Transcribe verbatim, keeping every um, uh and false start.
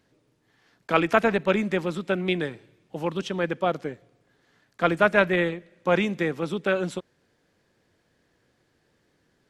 Calitatea de părinte văzută în mine o vor duce mai departe. Calitatea de părinte văzută în